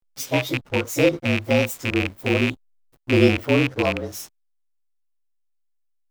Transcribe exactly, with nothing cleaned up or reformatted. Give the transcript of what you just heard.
Reception Port said and advanced to within forty, within forty kilometers.